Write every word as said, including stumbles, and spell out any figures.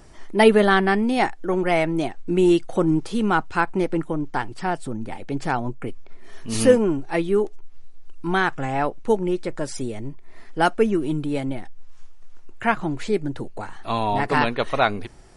ในเวลานั้นเนี่ยโรงแรมเนี่ยมีคนที่มาพักเนี่ยเป็นคนต่างชาติส่วนใหญ่เป็นชาวอังกฤษซึ่งอายุมากแล้วพวกนี้จะเกษียณแล้วไปอยู่อินเดียเนี่ยค่าครองชีพมันถูกกว่านะคะก็เหมือนกับฝรั่ง